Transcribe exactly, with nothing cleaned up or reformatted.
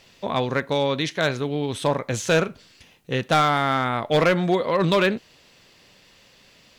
Aurreko diska ez dugu zor ezer, eta horren ondoren